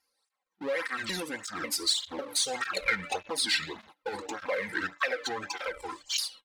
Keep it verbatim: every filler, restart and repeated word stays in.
Widely these influences, sonic and compositional, are combined in electronic efforts.